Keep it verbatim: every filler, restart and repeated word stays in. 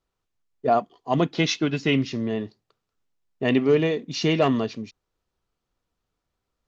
Ya ama keşke ödeseymişim yani. Yani böyle şeyle anlaşmış.